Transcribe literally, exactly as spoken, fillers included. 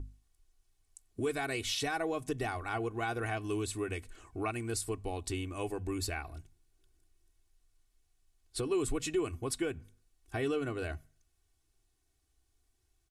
Without a shadow of the doubt, I would rather have Louis Riddick running this football team over Bruce Allen. So, Louis, what you doing? What's good? How you living over there?